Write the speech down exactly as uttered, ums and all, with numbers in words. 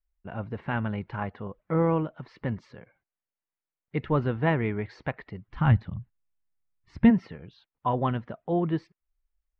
of the family title Earl of Spencer. It was a very respected title. Spencers are one of the oldest